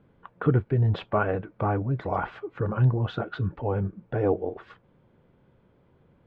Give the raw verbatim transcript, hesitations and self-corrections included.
could have been inspired by Wiglaf from Anglo-Saxon poem "Beowulf".